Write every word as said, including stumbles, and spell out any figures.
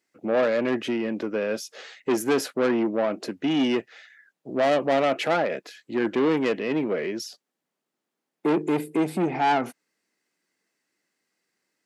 more energy into this. Is this where you want to be? Why, why not try it? You're doing it anyways. If if you have